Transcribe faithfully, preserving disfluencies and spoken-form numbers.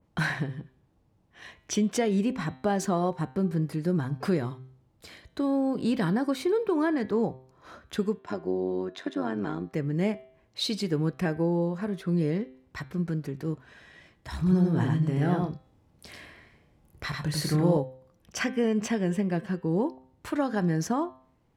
진짜 일이 바빠서 바쁜 분들도 많고요. 또 일 안 하고 쉬는 동안에도 조급하고 초조한 마음 때문에 쉬지도 못하고 하루 종일 바쁜 분들도 너무너무 많은데요. 바쁠수록 차근차근 생각하고 풀어가면서